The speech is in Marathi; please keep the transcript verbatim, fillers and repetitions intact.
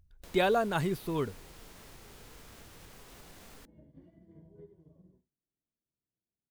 त्याला नाही सोड.